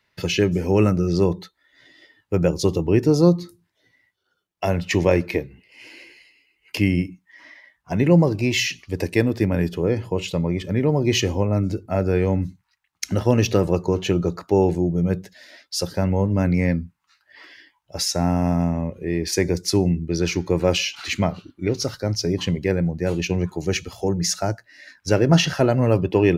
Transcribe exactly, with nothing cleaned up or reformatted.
חשב בהולנד הזאת ובארצות הברית הזאת? התשובה היא כן. כי אני לא מרגיש, ותקן אותי אם אני טועה, יכול להיות שאתה מרגיש, אני לא מרגיש שהולנד עד היום, נכון, יש את ההברקות של גקפו, והוא באמת שחקן מאוד מעניין, עשה הישג עצום בזה שהוא כבש, תשמע, להיות שחקן צעיר שמגיע למונדיאל ראשון וכובש בכל משחק, זה הרי מה שחלמנו עליו בתור ילד,